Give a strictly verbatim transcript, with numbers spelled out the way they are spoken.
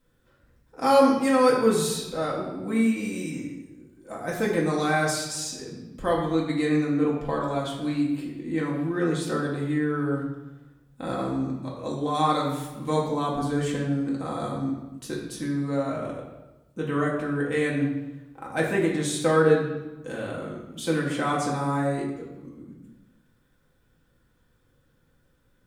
Um, you know, it was, uh, we, I think in the last, probably beginning the middle part of last week, you know, really started to hear um, a, a lot of vocal opposition um, to, to uh, the director. And I think it just started, uh, Senator Schatz and I